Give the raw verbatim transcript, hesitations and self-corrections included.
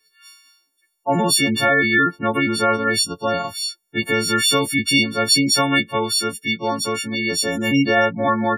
Almost the entire year, nobody was out of the race for the playoffs. Because there's so few teams. I've seen so many posts of people on social media saying they need to add more and more